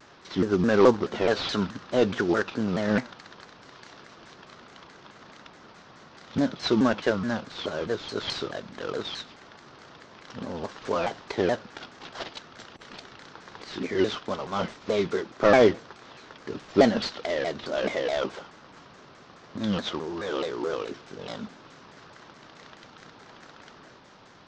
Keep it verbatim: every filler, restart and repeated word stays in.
through the middle of it has some edge working there. Not so much on that side as this side does. A little flat tip. So here's one of my favorite parts, the thinnest ads I have. And it's really, really thin.